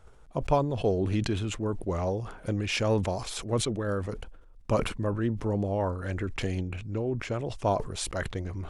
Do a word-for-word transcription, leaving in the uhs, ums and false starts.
Upon the whole, he did his work well, and Michel Voss was aware of it, but Marie Bromar entertained no gentle thought respecting him.